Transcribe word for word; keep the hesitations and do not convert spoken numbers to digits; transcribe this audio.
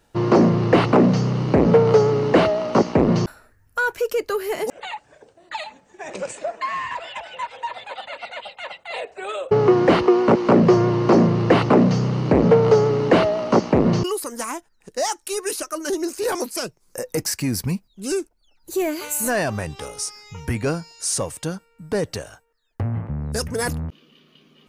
आप ही के तो है। समझा है, एक की भी शक्ल नहीं मिलती है मुझसे। एक्सक्यूज मी जी। यस। नया मेंटोस, बिगर, सॉफ्टर, बेटर। एक मिनट,